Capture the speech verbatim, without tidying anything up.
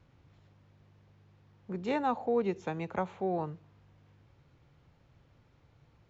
где находится микрофон